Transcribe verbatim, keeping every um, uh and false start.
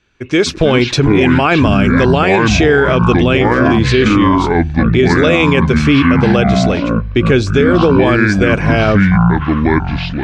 At this point, to me, in my mind, the lion's share of the blame for these issues is laying at the feet of the legislature, because they're the ones that have